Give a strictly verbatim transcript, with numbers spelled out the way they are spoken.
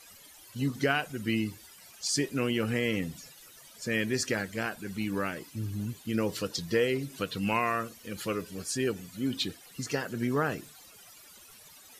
you got to be sitting on your hands saying this guy got to be right. Mm-hmm. You know, for today, for tomorrow, and for the foreseeable future, he's got to be right.